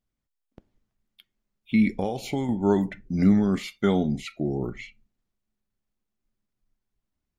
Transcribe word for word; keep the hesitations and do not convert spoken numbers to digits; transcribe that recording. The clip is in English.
He also wrote numerous film scores.